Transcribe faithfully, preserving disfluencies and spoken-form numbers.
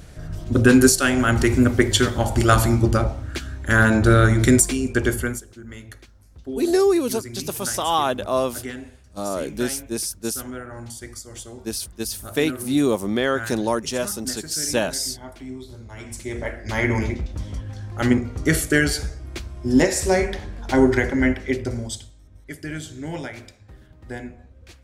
But then this time I'm taking a picture of the laughing Buddha, and uh, you can see the difference it will make. We knew he was a, just a facade of Again, uh, this this this somewhere around six or so. This this uh, fake view of American and largesse and success. You have to use the nightscape at night only. I mean, if there's less light, I would recommend it the most. If there is no light, then